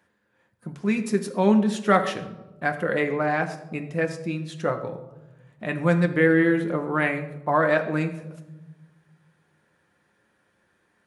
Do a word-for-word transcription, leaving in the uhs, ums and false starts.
completes its own destruction after a last intestine struggle, and when the barriers of rank are at length